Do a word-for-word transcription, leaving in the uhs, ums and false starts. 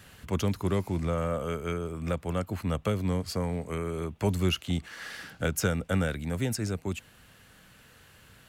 początku roku dla, dla Polaków na pewno są podwyżki cen energii. No więcej zapłaci